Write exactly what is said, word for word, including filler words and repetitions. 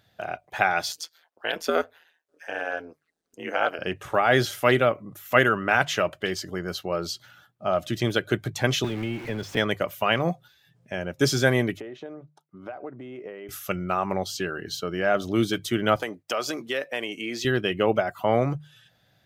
uh, past Ranta, and you have it. A prize fight up, fighter matchup, basically, this was, of uh, two teams that could potentially meet in the Stanley Cup final. And if this is any indication, that would be a phenomenal series. So the Avs lose it two to nothing. Doesn't get any easier. They go back home.